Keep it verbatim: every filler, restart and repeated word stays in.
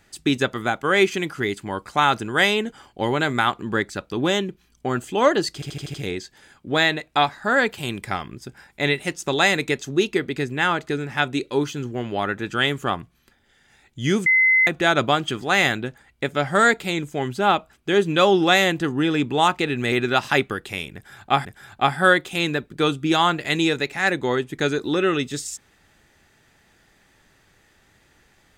speeds up evaporation and creates more clouds and rain, or when a mountain breaks up the wind, or in Florida's case, when a hurricane comes and it hits the land, it gets weaker because now it doesn't have the ocean's warm water to drain from. You've wiped out a bunch of land. If a hurricane forms up, there's no land to really block it and made it a hypercane. A, a hurricane that goes beyond any of the categories because it literally just